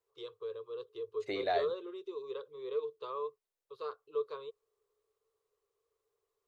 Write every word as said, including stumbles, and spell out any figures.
tiempos, eran buenos tiempos. Sí, yo, la... yo del Unity hubiera, me hubiera gustado, o sea, lo que a mí